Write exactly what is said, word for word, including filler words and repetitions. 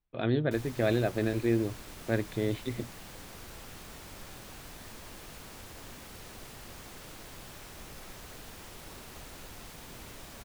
A mí me parece que vale la pena el riesgo, porque